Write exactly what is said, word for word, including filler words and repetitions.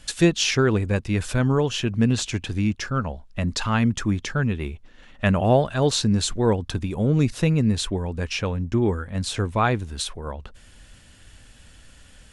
Fit surely that the ephemeral should minister to the eternal, and time to eternity, and all else in this world to the only thing in this world that shall endure and survive this world.